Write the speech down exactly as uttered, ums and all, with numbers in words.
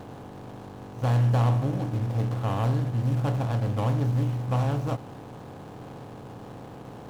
Sein Darboux-Integral lieferte eine neue Sichtweise